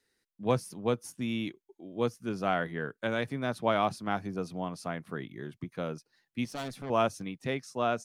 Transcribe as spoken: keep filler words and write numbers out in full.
what's what's the what's the desire here? And I think that's why Austin Matthews doesn't want to sign for eight years, because if he signs for less and he takes less,